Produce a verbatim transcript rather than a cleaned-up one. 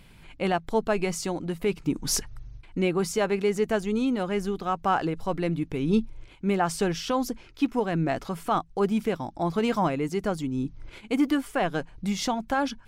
et la propagation de fake news. Négocier avec les États-Unis ne résoudra pas les problèmes du pays, mais la seule chose qui pourrait mettre fin aux différends entre l'Iran et les États-Unis était de faire du chantage